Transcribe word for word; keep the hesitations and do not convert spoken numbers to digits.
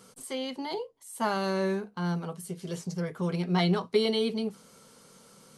this evening. So, um, and obviously if you listen to the recording, it may not be an evening